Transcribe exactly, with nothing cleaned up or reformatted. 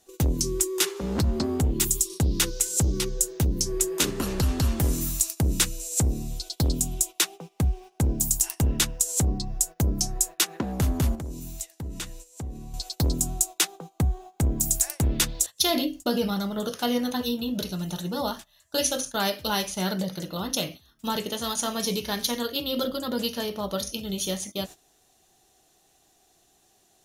Jadi, bagaimana menurut kalian tentang ini? Beri komentar di bawah. Klik subscribe, like, share, dan klik lonceng. Mari kita sama-sama jadikan channel ini berguna bagi K-popers Indonesia. Sekian.